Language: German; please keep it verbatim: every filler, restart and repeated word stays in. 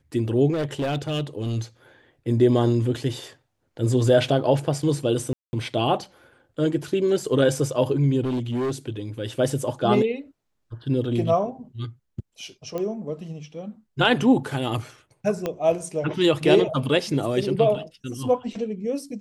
den Drogen erklärt hat und in dem man wirklich dann so sehr stark aufpassen muss, weil es dann vom Staat äh, getrieben ist? Oder ist das auch irgendwie religiös bedingt? Weil ich weiß jetzt auch gar nicht, Nee, was für eine Religion. genau. Sch- Entschuldigung, wollte ich nicht stören? Nein, du, keine Ahnung. Also, alles klar. Kannst mich auch gerne Nee, unterbrechen, aber es, ich über, unterbreche dich es dann ist auch. überhaupt nicht religiös